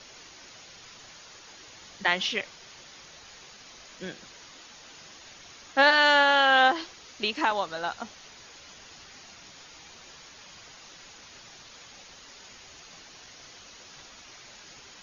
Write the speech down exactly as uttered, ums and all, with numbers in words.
男士，嗯，呃，离开我们了。